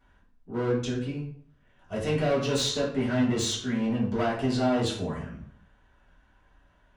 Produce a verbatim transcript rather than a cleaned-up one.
roared Turkey. "I think I'll just step behind his screen and black his eyes for him."